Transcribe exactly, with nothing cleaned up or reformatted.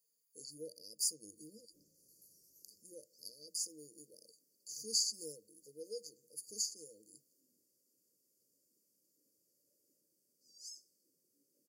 And you are absolutely right. You are absolutely right. Christianity, the religion of Christianity,